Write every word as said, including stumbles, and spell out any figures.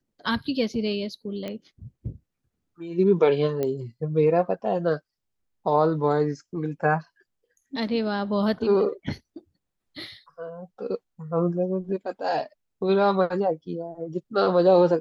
आपकी कैसी रही है स्कूल लाइफ? मेरी भी बढ़िया रही है। मेरा पता है ना, ऑल बॉयज स्कूल था। अरे वाह, बहुत ही तो बढ़िया। हाँ, तो हम लोगों ने पता है पूरा मजा किया है, जितना मजा हो